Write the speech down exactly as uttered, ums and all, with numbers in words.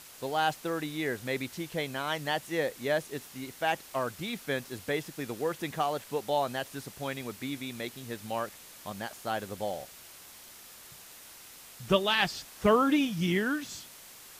the last thirty years. Maybe T K nine, that's it. Yes, it's the fact our defense is basically the worst in college football, and that's disappointing with B V making his mark on that side of the ball. The last thirty years?